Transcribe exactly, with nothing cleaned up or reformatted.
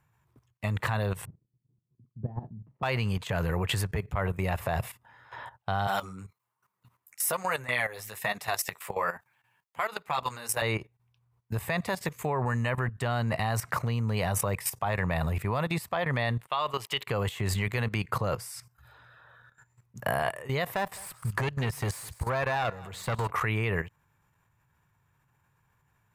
and kind of fighting each other, which is a big part of the F F. Um, somewhere in there is the Fantastic Four. Part of the problem is I, the Fantastic Four were never done as cleanly as like Spider-Man. Like if you want to do Spider-Man, follow those Ditko issues and you're going to be close. Uh, the F F's goodness is spread out over several creators.